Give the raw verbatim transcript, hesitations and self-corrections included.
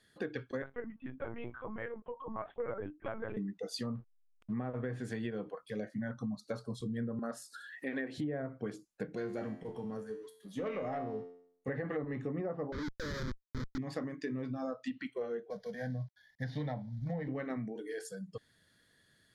te, te puede permitir también comer un poco más fuera del plan de alimentación más veces seguido, porque al final como estás consumiendo más energía, pues te puedes dar un poco más de gustos. Yo lo hago. Por ejemplo, mi comida favorita, lastimosamente no es nada típico ecuatoriano, es una muy buena hamburguesa. Entonces,